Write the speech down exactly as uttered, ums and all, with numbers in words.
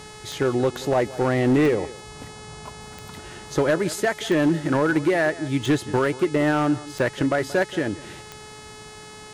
Sure looks like brand new. So every section, in order to get, you just break it down section by section.